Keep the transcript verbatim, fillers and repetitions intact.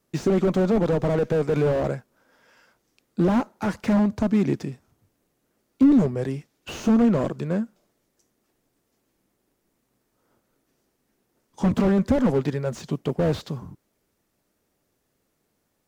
Gestione di controllo potremmo parlare per delle ore. La accountability. I numeri sono in ordine? Controllo interno vuol dire innanzitutto questo.